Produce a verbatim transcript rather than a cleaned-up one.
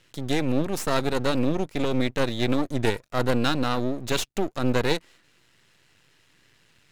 ಗೆ ಮೂರು ಸಾವಿರದ ನೂರು ಕಿಲೋಮೀಟರ್ ಏನೋ ಇದೆ. ಅದನ್ನ ನಾವು ಜಷ್ಟು ಅಂದರೆ